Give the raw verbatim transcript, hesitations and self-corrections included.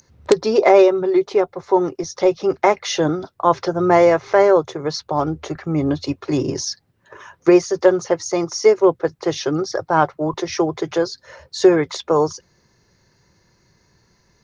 The D A in Maluti-Apofung is taking action after the mayor failed to respond to community pleas. Residents have sent several petitions about water shortages, sewage spills,